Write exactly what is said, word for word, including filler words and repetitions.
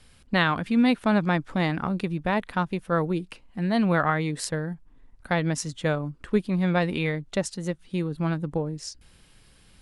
Now, if you make fun of my plan, I'll give you bad coffee for a week. And then where are you, sir?" cried Missus Joe, tweaking him by the ear, just as if he was one of the boys.